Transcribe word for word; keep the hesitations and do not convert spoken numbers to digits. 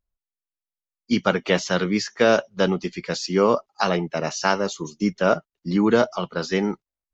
i perquè servisca de notificació a la interessada susdita lliure el present